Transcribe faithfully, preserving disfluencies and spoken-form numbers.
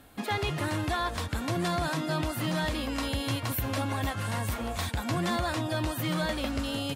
Chanikanga amuna wanga muzivalini kufunga mwana kazi amuna wanga muzivalini